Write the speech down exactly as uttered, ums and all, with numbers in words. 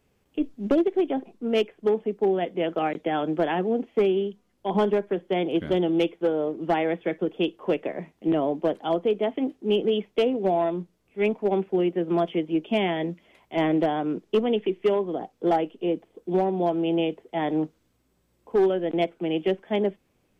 It basically just makes most people let their guard down, but I won't say one hundred percent it's yeah. going to make the virus replicate quicker. No, but I'll say definitely stay warm, drink warm fluids as much as you can, and um, even if it feels like, like it's warm one minute and cooler the next minute, just kind of